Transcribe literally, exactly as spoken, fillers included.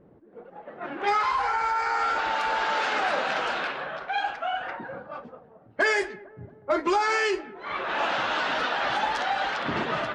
Pig! I'm blind!